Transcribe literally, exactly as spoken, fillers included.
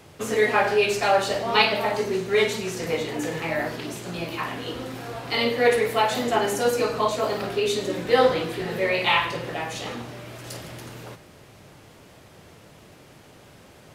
Considered how D H scholarship might effectively bridge these divisions and hierarchies in the academy, and encourage reflections on the sociocultural implications of building through the very act of production.